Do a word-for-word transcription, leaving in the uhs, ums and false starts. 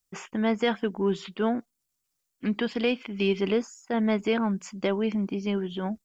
s tmaziɣt deg ugezdu n tutlayt d yidles amaziɣ n tesdawit n Tizi Uzzu.